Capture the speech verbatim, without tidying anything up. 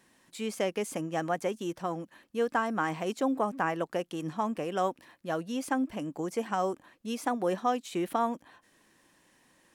注射嘅成人或者兒童要帶埋喺中國大陸嘅健康記錄，由醫生評估之後，醫生會開處方。